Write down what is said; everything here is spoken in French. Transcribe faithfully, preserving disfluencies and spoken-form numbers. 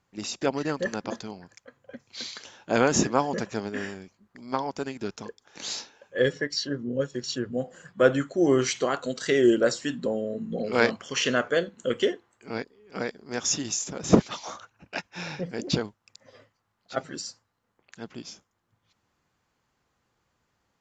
Il est super moderne ton appartement. Ah ouais, c'est marrant, ta cabane- marrante anecdote, hein. Effectivement, effectivement. Bah du coup, euh, je te raconterai la suite dans, dans un Ouais, prochain appel, ok? ouais, ouais, merci, ça, c'est marrant. Ouais, ciao, À ciao, plus. à plus.